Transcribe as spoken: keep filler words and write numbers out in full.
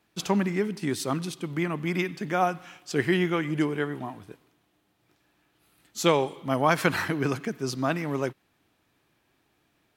Just told me to give it to you, so I'm just being obedient to God. So here you go. You do whatever you want with it. So my wife and I, we look at this money and we're like,